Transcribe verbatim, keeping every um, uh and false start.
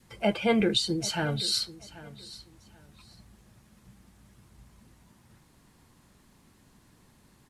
At Henderson's house.